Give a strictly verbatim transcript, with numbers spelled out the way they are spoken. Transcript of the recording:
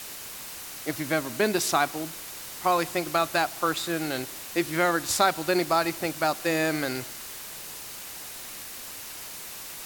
If you've ever been discipled, probably think about that person, and if you've ever discipled anybody, think about them. And